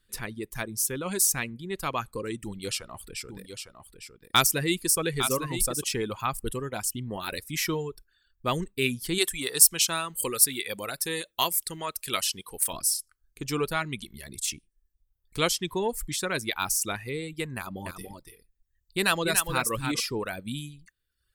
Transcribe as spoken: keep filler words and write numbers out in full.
متعیدترین سلاح سنگین تبهکارای دنیا شناخته شده. دنیا شناخته شده. اسلحه‌ای که سال هزار و نهصد و چهل و هفت به طور رسمی معرفی شد و اون ایکی توی اسمش هم خلاصه یه عبارت آوتومات کلاشنیکوف است که جلوتر میگیم یعنی چی. کلاشنیکوف بیشتر از یه اسلحه یه نماده. نماده. یه نماد از طراحی شوروی